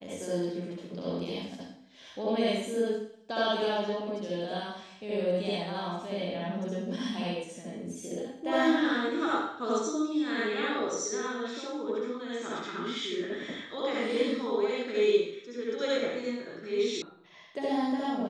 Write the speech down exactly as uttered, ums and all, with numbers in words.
每次就是土豆淀粉。我每次到第二周会觉得又有点浪费，然后就买一层起来。哇，你好好聪明啊！你让我学到了生活中的小常识，我感觉以后我也可以就是多一点淀粉可以使。但但我